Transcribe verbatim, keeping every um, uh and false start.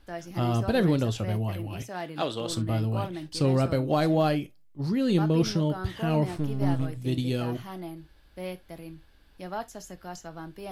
Uh, but everyone knows Rabbi Y Y. That was awesome, by the way. So Rabbi Y Y, really emotional, powerful movie video.